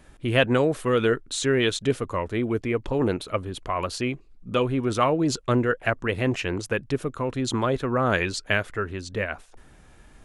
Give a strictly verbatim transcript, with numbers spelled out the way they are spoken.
He had no further serious difficulty with the opponents of his policy, though he was always under apprehensions that difficulties might arise after his death.